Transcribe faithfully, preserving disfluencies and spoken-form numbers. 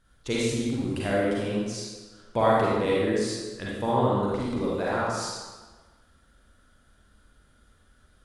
chase people who carry canes, bark at beggars, and fawn on the people of the house.